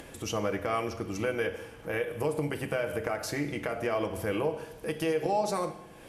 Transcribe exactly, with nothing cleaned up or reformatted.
στους Αμερικάνους και τους λένε ε, δώστε μου π.χ. τα εφ δεκαέξι ή κάτι άλλο που θέλω. Ε, και εγώ σαν